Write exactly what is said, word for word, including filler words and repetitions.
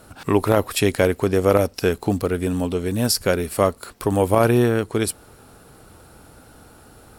lucra cu cei care cu adevărat cumpără vin moldovenesc, care fac promovare corespunzătoare